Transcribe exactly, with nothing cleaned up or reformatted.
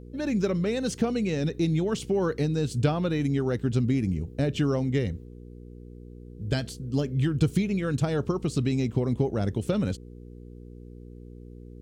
admitting that a man is coming in in your sport and that's dominating your records and beating you at your own game. That's like you're defeating your entire purpose of being a quote unquote radical feminist.